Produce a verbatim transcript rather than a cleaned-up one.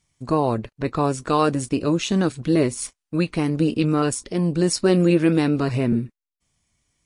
God. Because God is the ocean of bliss, we can be immersed in bliss when we remember Him.